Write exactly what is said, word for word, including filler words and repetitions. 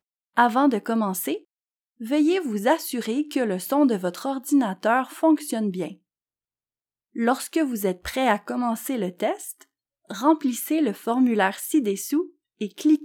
Avant de commencer, veuillez vous assurer que le son de votre ordinateur fonctionne bien. Lorsque vous êtes prêt à commencer le test, remplissez le formulaire ci-dessous et cliquez